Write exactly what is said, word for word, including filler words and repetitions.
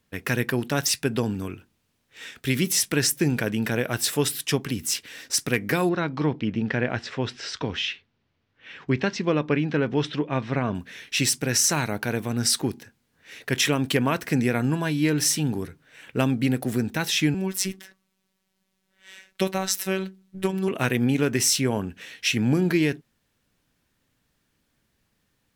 care căutați pe Domnul. Priviți spre stânca din care ați fost ciopliți, spre gaura gropii din care ați fost scoși. Uitați-vă la părintele vostru Avram și spre Sara care v-a născut, căci l-am chemat când era numai el singur, l-am binecuvântat și înmulțit. Tot astfel, Domnul are milă de Sion și mângâie